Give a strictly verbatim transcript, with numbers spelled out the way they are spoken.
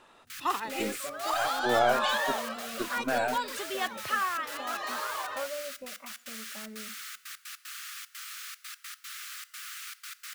Pies. Right. I don't want to be a pie.